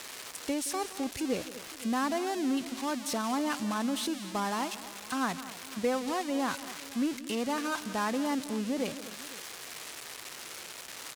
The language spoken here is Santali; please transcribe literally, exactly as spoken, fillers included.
ᱛᱮᱥᱟᱨ ᱯᱩᱛᱷᱤ ᱨᱮ ᱱᱟᱨᱟᱭᱚᱱ ᱢᱤᱫ ᱦᱚᱲ ᱡᱟᱶᱟᱭᱟᱜ ᱢᱟᱱᱚᱥᱤᱠ ᱵᱟᱰᱟᱭ ᱟᱨ ᱵᱮᱣᱦᱟᱨ ᱨᱮᱭᱟᱜ ᱢᱤᱫ ᱮᱨᱟᱼᱟᱜ ᱫᱟᱲᱮᱭᱟᱱ ᱩᱭᱦᱟᱹᱨᱮ